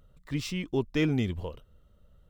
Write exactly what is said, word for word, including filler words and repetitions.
কৃষি ও তেল নির্ভর।